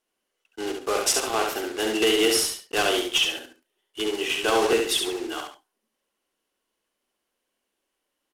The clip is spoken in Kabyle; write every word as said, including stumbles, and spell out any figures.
نبرسا غار تمدان لاياس اغيتشان النجلة ولا دسونا